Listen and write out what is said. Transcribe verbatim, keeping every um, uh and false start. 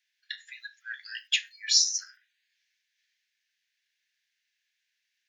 to Philip Verlaine Junior's son.